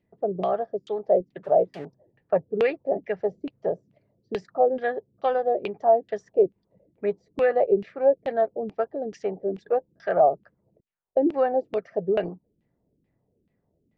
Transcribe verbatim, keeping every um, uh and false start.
van ware gesondheidsbedreiging wat broodlinke vir siektes soos cholera, cholera en tyfus skep, met skole en vroeë kinderontwikkelingssentrums ook geraak. Inwoners word gedwing